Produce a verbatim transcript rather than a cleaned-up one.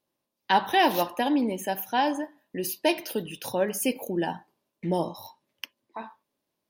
Après avoir terminé sa phrase, le spectre du troll s'écroula, mort.